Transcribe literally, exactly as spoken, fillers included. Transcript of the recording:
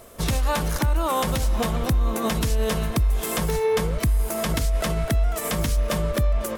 چقدر خرابه حالش